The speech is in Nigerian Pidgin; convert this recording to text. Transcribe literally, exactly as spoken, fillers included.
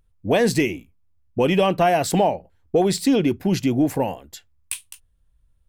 Wednesday, body don tire small, but we still dey push dey go front.